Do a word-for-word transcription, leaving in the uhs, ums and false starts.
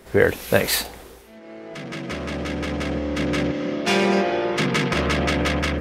Weird, thanks.